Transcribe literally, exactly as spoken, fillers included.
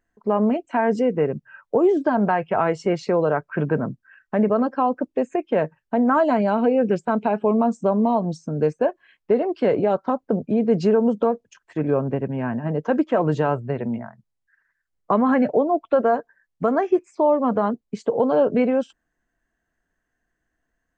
kullanmayı tercih ederim. O yüzden belki Ayşe'ye şey olarak kırgınım. Hani bana kalkıp dese ki hani Nalan ya hayırdır sen performans zammı almışsın dese, derim ki ya tatlım iyi de ciromuz dört buçuk trilyon derim yani. Hani tabii ki alacağız derim yani. Ama hani o noktada bana hiç sormadan işte ona veriyorsun